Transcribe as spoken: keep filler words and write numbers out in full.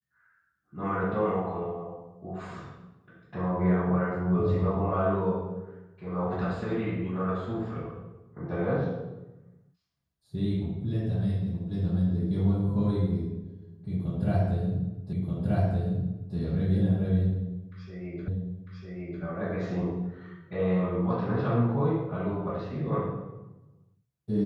No me lo tomo como, uff, tengo que ir a jugar al fútbol, sino como algo que me gusta hacer y, y no lo sufro. ¿Entendés? Sí, completamente, completamente. Qué buen hobby que, que encontraste, ¿eh? Te encontraste, ¿eh? Te re viene re bien. Sí, sí, la verdad que sí. Em, ¿vos tenés algún hobby? ¿Algo parecido?